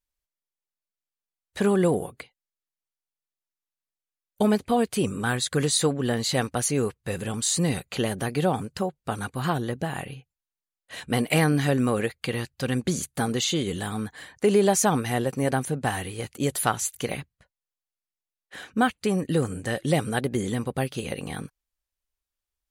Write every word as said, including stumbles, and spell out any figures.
Prolog. Om ett par timmar skulle solen kämpa sig upp över de snöklädda grantopparna på Halleberg. Men än höll mörkret och den bitande kylan det lilla samhället nedanför berget i ett fast grepp. Martin Lunde lämnade bilen på parkeringen.